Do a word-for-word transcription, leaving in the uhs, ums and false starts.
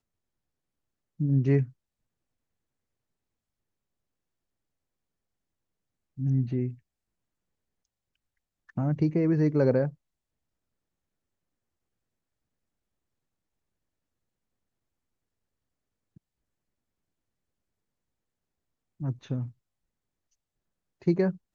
जी। जी। हाँ ठीक है, ये भी सही लग रहा है। अच्छा। ठीक है।